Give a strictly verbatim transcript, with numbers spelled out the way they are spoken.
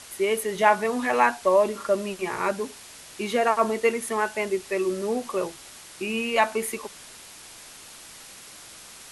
ciências já vem um relatório caminhado e geralmente eles são atendidos pelo núcleo e a psicologia